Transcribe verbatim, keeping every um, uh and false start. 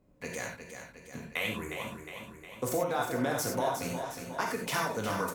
Again, again, again, an angry one. Before Doctor Mensa bought me, I could count the number of